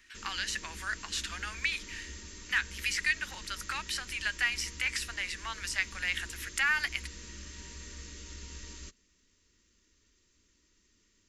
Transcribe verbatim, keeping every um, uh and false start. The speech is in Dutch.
Alles over astronomie. Nou, die wiskundige op dat kap zat die Latijnse tekst van deze man met zijn collega te vertalen en